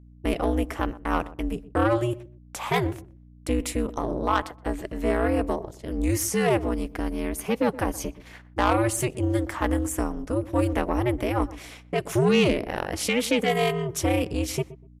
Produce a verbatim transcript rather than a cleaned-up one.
may only come out in the early tenth due to a lot of variables. 뉴스에 보니까 내일 새벽까지 나올 수 있는 가능성도 보인다고 하는데요. 구 일 실시되는 제이십